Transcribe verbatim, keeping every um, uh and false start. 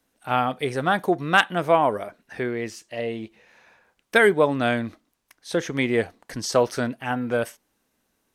Uh, he's a man called Matt Navarra, who is a very well-known social media consultant and the